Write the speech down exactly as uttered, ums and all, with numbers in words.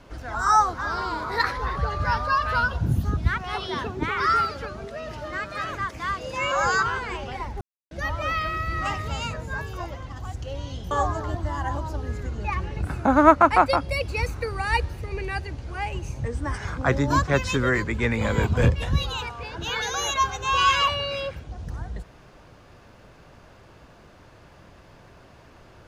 Oh! Not talking about that. Not talking about that. Oh, look at that. I hope somebody's videotaping. I think they just arrived from another place. Isn't that cool? I didn't catch the very beginning of it, but...